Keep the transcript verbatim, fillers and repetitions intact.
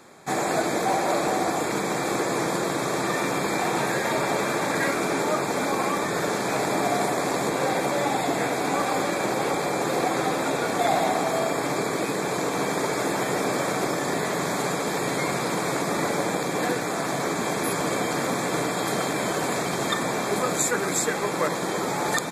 Shit real quick.